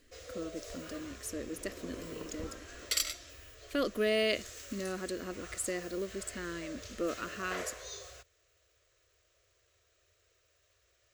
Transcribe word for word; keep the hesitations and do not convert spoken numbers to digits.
COVID pandemic, so it was definitely needed. Felt great, you know, had, a, had like I say, I had a lovely time, but I had